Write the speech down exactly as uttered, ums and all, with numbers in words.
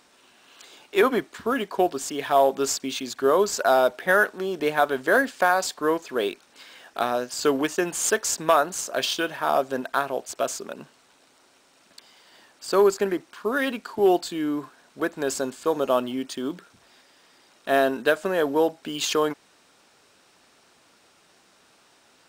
It would be pretty cool to see how this species grows. Uh, apparently they have a very fast growth rate. Uh, so within six months I should have an adult specimen. So it's going to be pretty cool to witness and film it on YouTube. And definitely I will be showing